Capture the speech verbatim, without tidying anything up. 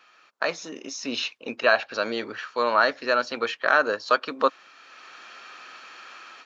Aí esses, entre aspas, amigos foram lá e fizeram essa emboscada, só que botaram